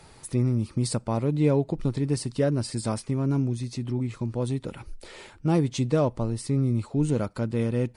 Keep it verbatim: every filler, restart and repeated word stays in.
Stininih misa parodija ukupno trideset jedna se zasniva na muzici drugih kompozitora. Najveći deo Palestininih uzora kada je reč